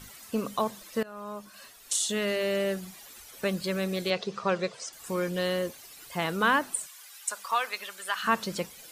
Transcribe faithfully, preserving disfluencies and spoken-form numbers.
im o to, czy będziemy mieli jakikolwiek wspólny temat, cokolwiek, żeby zahaczyć jak